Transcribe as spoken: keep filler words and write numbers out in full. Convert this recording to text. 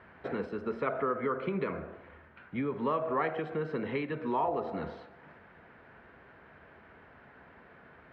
Righteousness is the scepter of your kingdom. You have loved righteousness and hated lawlessness.